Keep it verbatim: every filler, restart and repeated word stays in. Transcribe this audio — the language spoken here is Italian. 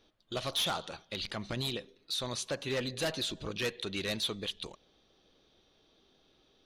La facciata e il campanile sono stati realizzati su progetto di Renzo Bertoni.